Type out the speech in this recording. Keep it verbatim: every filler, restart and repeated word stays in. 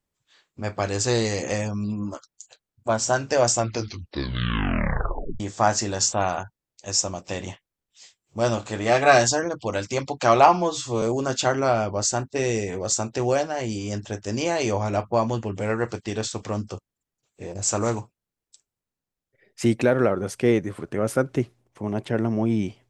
Me parece em, bastante, bastante entretenido y fácil esta, esta materia. Bueno, quería agradecerle por el tiempo que hablamos. Fue una charla bastante, bastante buena y entretenida y ojalá podamos volver a repetir esto pronto. Eh, hasta luego. Sí, claro, la verdad es que disfruté bastante. Fue una charla muy,